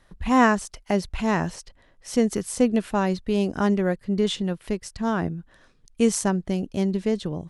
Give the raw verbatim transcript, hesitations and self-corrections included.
past as past, since it signifies being under a condition of fixed time, is something individual.